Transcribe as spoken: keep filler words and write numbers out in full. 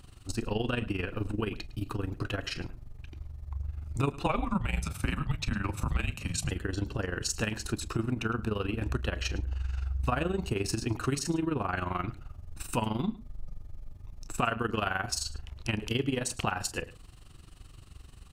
was the old idea of weight equaling protection. Though plywood remains a favorite material for many case makers and players thanks to its proven durability and protection, violin cases increasingly rely on foam, fiberglass, and A B S plastic.